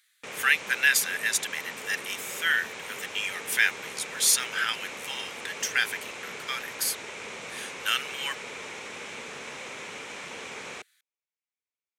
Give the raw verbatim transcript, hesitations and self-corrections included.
Frank Panessa estimated that a third of the New York families were somehow involved in trafficking narcotics. None more